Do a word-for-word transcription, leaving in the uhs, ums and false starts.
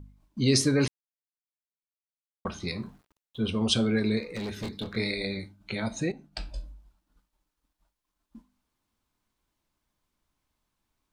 y este del cien por ciento. Entonces vamos a ver el, el efecto que, que hace.